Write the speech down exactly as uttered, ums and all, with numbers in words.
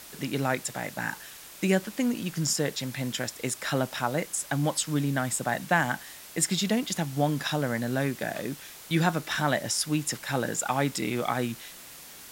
that you liked about that. The other thing that you can search in Pinterest is color palettes. And what's really nice about that is because you don't just have one color in a logo, you have a palette, a suite of colors. I do. I